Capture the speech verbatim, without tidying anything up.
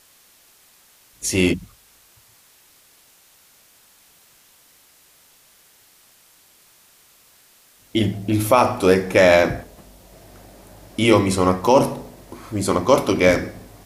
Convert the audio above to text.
Sì, il, il fatto è che io mi sono accor- mi sono accorto che